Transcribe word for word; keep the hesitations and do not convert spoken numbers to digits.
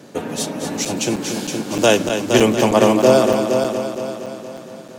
Ошон үчүн мындай бир өңүттөн караганда